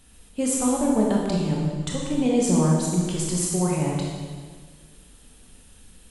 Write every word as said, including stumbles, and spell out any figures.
His father went up to him, took him in his arms, and kissed his forehead.